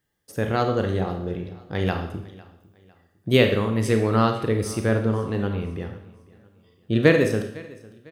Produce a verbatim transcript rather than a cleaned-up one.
sterrato tra gli alberi, ai lati. Dietro ne seguono altre che si perdono nella nebbia. Il verde si